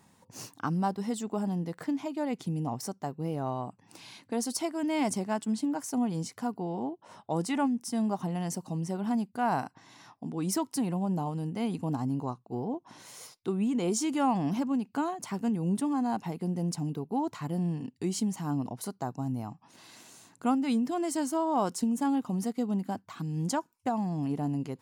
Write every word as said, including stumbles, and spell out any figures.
안마도 해주고 하는데 큰 해결의 기미는 없었다고 해요. 그래서 최근에 제가 좀 심각성을 인식하고 어지럼증과 관련해서 검색을 하니까 뭐 이석증 이런 건 나오는데 이건 아닌 것 같고, 또 위 내시경 해보니까 작은 용종 하나 발견된 정도고 다른 의심사항은 없었다고 하네요. 그런데 인터넷에서 증상을 검색해보니까 담적병이라는 게